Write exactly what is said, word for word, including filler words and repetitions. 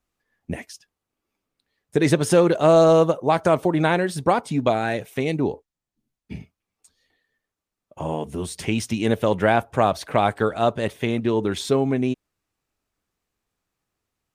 next. Today's episode of Locked On forty-niners is brought to you by FanDuel. Oh, those tasty N F L draft props, Crocker, up at FanDuel. There's so many